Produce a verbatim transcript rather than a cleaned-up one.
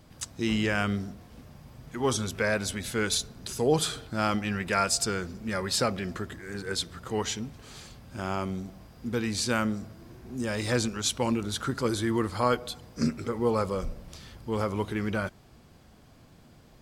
He, um, it wasn't as bad as we first thought um, in regards to, you know, we subbed him as a precaution, um, but he's, um, yeah, he hasn't responded as quickly as we would have hoped. But we'll have a, we'll have a look at him. We don't.